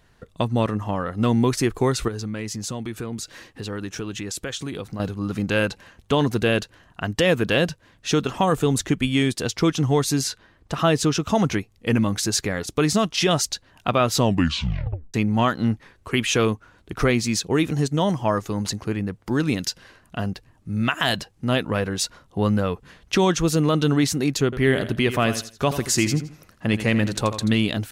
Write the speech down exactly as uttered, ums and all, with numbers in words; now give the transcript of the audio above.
of modern horror, known mostly of course for his amazing zombie films. His early trilogy, especially of Night of the Living Dead, Dawn of the Dead and Day of the Dead, showed that horror films could be used as Trojan horses to hide social commentary in amongst the scares. But he's not just about zombies. Saint Martin, Creepshow, The Crazies, or even his non-horror films, including the brilliant and mad Night Riders, will know. George was in London recently to appear at the B F I's Gothic season, and he came in to talk to me and